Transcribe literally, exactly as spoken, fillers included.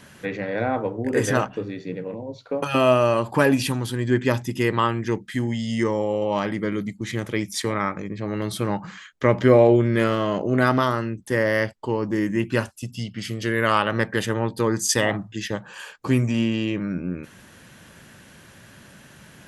Becerava pure, Esa certo, sì, sì, li conosco. Uhm, quelli diciamo sono i due piatti che mangio più io a livello di cucina tradizionale, diciamo non sono proprio un un amante, ecco, de dei piatti tipici in generale. A me piace molto il Ah. semplice, quindi, mhmm